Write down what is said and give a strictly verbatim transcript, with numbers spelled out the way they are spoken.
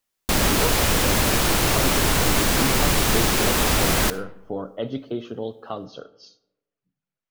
For educational concerts.